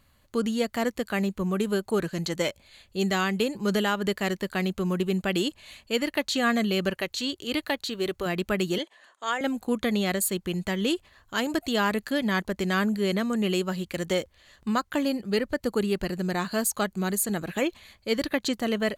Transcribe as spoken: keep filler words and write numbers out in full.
புதிய கருத்து கணிப்பு முடிவு கூறுகின்றது. இந்த ஆண்டின் முதலாவது கருத்து கணிப்பு முடிவின்படி எதிர்க்கட்சியான லேபர் கட்சி இரு கட்சி விருப்பு அடிப்படையில் ஆளும் கூட்டணி அரசை பின்தள்ளி ஐம்பத்தி ஆறுக்கு நாற்பத்தி நான்கு என முன்னிலை வகிக்கிறது. மக்களின் விருப்பத்துக்குரிய பிரதமராக ஸ்காட் மாரிசன் அவர்கள் எதிர்க்கட்சித் தலைவர்